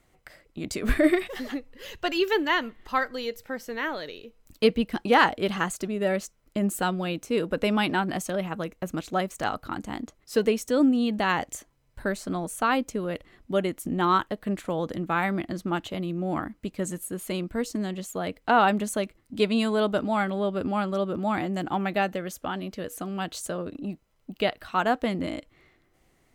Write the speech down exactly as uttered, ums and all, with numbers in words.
YouTuber. But even then, partly it's personality. It beco- yeah, it has to be there in some way too, but they might not necessarily have like as much lifestyle content. So they still need that personal side to it, but it's not a controlled environment as much anymore because it's the same person. They're just like, oh, I'm just like giving you a little bit more and a little bit more and a little bit more, and then oh my god, they're responding to it so much, so you get caught up in it.